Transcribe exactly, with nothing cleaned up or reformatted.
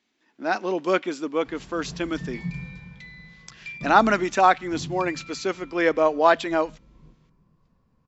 And that little book is the book of First Timothy. And I'm going to be talking this morning specifically about watching out